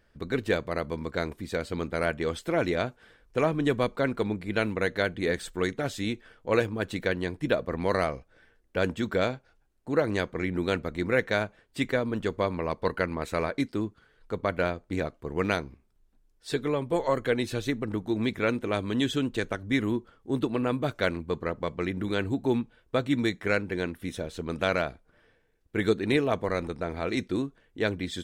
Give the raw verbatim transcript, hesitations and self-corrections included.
Bekerja para pemegang visa sementara di Australia telah menyebabkan kemungkinan mereka dieksploitasi oleh majikan yang tidak bermoral, dan juga kurangnya perlindungan bagi mereka jika mencoba melaporkan masalah itu kepada pihak berwenang. Sekelompok organisasi pendukung migran telah menyusun cetak biru untuk menambahkan beberapa pelindungan hukum bagi migran dengan visa sementara. Berikut ini laporan tentang hal itu yang disusun